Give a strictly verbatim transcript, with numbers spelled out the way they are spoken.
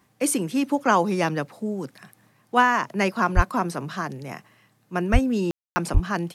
ไอ้สิ่งที่พวกเราพยายามจะพูดว่าในความรักความสัมพันธ์เนี่ยมันไม่มีความสัมพันธ์